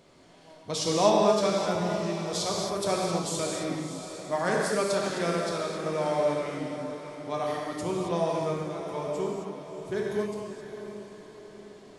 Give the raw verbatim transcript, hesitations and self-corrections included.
والصلاة على النبي المصطفى المرسلين وعزرة خيارة رب العالمين ورحمة الله وبركاته. فکر کن